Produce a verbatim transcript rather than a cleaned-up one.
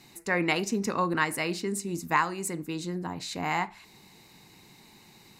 donating to organizations whose values and visions I share,